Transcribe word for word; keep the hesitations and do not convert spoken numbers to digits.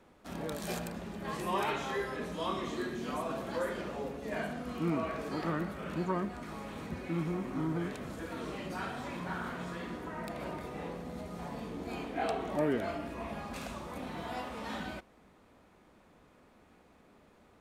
As long as your, as long as your jaw is breakable. Yeah. Mm, okay. Okay. Mm-hmm. Mm-hmm. Oh yeah.